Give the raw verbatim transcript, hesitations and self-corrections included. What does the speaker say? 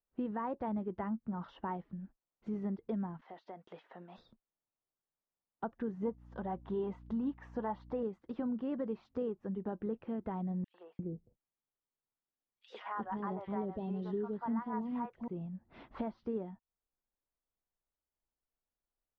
Wie weit deine Gedanken auch schweifen, sie sind immer verständlich für mich. Ob du sitzt oder gehst, liegst oder stehst, ich umgebe dich stets und überblicke deinen Weg. Ich habe ich alle deine, deine Wege von langer Zeit gesehen. Verstehe,